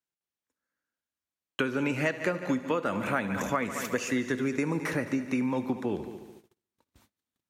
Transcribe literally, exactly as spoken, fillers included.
Doeddwn ni heb gael gwybod am rhain chwaith, felly dydw i ddim yn credu dim o gwbl.